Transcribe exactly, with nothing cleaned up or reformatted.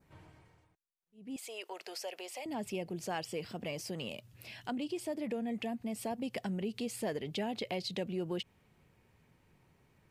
BBC Urdu service है नाजिया गुलजार से खबरें सुनिए। अमरीकी सदर डोनाल्ड ट्रंप ने साबिक अमरीकी सदर जॉर्ज एच डब्ल्यू बुश